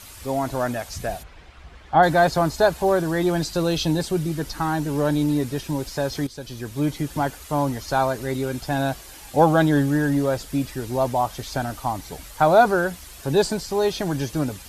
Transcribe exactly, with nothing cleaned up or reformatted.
go on to our next step. Alright guys, so on step four of the radio installation, this would be the time to run any additional accessories such as your Bluetooth microphone, your satellite radio antenna, or run your rear U S B to your glove box or center console. However, for this installation, we're just doing a